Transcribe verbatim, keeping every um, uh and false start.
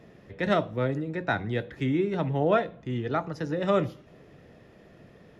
Kết hợp với những cái tản nhiệt khí hầm hố ấy thì lắp nó sẽ dễ hơn.